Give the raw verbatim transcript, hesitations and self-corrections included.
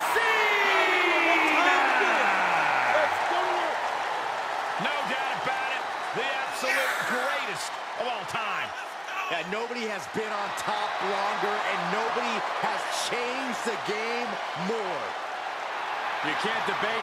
No doubt about it, the absolute greatest of all time. Yeah, nobody has been on top longer, and nobody has changed the game more. You can't debate.